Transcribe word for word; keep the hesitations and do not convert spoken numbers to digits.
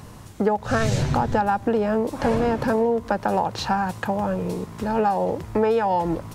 ยกให้ก็จะรับเลี้ยงทั้งแม่ทั้งลูกไปตลอดชาติเขาว่าอย่างนี้แล้วเราไม่ยอม